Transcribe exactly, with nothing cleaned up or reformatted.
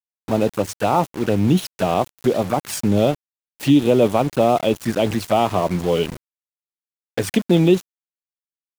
man etwas darf oder nicht darf, für Erwachsene viel relevanter, als sie es eigentlich wahrhaben wollen. Es gibt nämlich